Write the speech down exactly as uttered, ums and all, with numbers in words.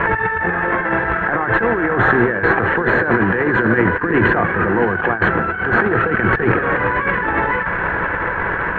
At Auxiliary O C S, the first seven days are made pretty tough for the lower classmen to see if they can take it.